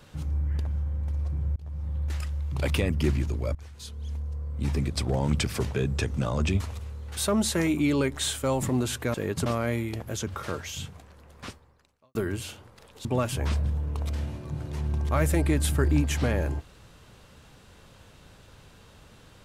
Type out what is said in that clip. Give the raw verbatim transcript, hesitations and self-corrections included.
I can't give you the weapons. You think it's wrong to forbid technology? Some say Elix fell from the sky. Say it's high as a curse. Others, it's a blessing. I think it's for each man.